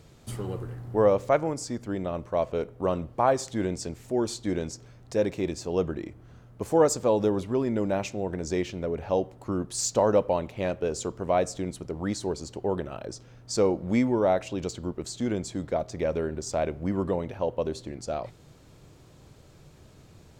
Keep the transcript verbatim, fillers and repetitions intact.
for Liberty? We're a five oh one c three nonprofit run by students and for students dedicated to Liberty. Before S F L, there was really no national organization that would help groups start up on campus or provide students with the resources to organize. So we were actually just a group of students who got together and decided we were going to help other students out.